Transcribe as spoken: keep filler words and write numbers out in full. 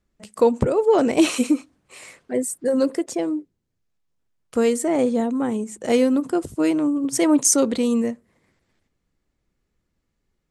Que comprovou, né? Mas eu nunca tinha. Pois é, jamais. Aí eu nunca fui, não, não sei muito sobre ainda.